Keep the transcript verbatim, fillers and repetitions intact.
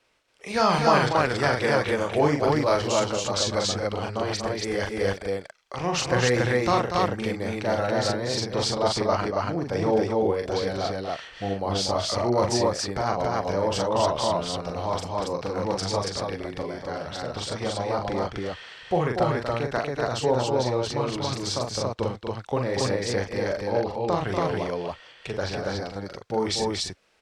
Ja mainostan jälkeen, jälkeen on oivallisuus katsoa syvemmähän naisten E F T:n rostereihin tarkemmin. Käydään ensin tuossa läpi vähän muita joukkueita siellä. Muun muassa Ruotsin päävalmentaja Åsa Karlsson on haastattelua Ruotsin salibändiliitolle. Käydään sitä tuossa hieman läpi ja pohditaan, ketä suomalaisia olisi mahdollisesti sattua tuohon koneeseen E F T olla tarjolla. Ketä sieltä nyt pois